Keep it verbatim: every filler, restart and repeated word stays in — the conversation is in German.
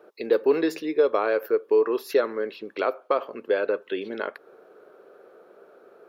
In der Bundesliga war er für Borussia Mönchengladbach und Werder Bremen aktiv.